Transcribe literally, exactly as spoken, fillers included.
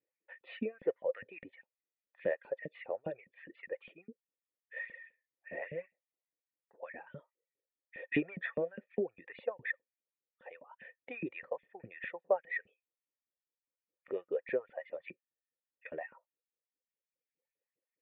青子跑到弟弟家，在他家墙外面仔细的听。哎，果然啊，里面传来妇女的笑声，还有啊弟弟和妇女说话的声音。哥哥这才相信，原来啊